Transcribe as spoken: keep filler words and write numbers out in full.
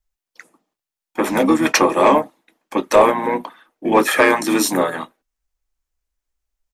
Pewnego wieczora poddałem mu, ułatwiając wyznania.